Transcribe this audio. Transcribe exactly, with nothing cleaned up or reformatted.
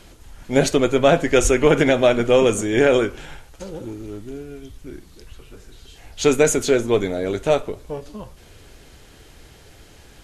Nešto matematika sa godinama ne dolazi, je li? šezdeset šest godina, je li tako? Pa to.